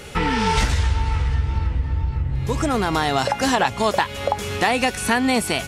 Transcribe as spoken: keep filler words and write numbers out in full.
僕の名前は福原浩太、大学さんねん生。